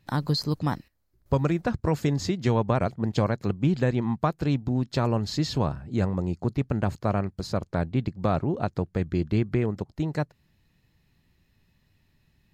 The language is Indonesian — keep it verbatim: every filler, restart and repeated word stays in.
Agus Lukman. Pemerintah Provinsi Jawa Barat mencoret lebih dari empat ribu calon siswa yang mengikuti pendaftaran peserta didik baru atau P B D B untuk tingkat